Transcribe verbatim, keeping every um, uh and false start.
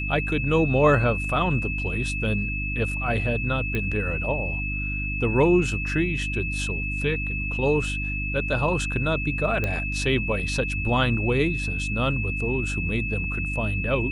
I could no more have found the place than if I had not been there at all. The rows of trees stood so thick and close that the house could not be got at, save by such blind ways as none but those who made them could find out.